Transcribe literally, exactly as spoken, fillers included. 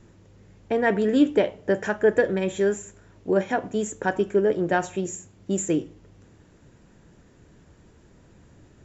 And I believe that the targeted measures will help these particular industries, he said.